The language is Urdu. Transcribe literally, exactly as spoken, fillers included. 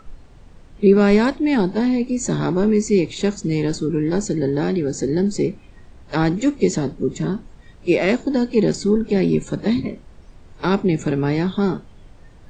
روایات میں آتا ہے کہ صحابہ میں سے ایک شخص نے رسول اللہ صلی اللہ علیہ وسلم سے تعجب کے ساتھ پوچھا کہ اے خدا کے رسول، کیا یہ فتح ہے؟ آپ نے فرمایا ہاں۔